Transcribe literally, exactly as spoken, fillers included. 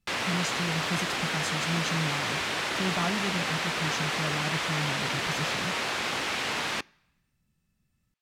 Chemistry and physics professors nationwide to evaluate an application for a laboratory manager position.